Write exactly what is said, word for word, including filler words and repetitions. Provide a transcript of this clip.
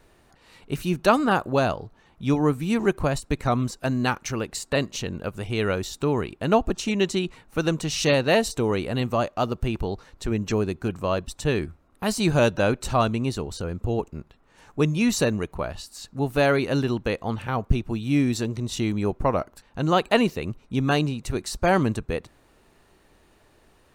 If you've done that well, your review request becomes a natural extension of the hero's story, an opportunity for them to share their story and invite other people to enjoy the good vibes too. As you heard though, timing is also important. When you send requests will vary a little bit on how people use and consume your product, and like anything, you may need to experiment a bit.